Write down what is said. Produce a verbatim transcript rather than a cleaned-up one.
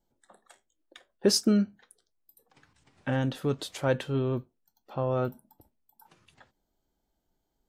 piston and would try to power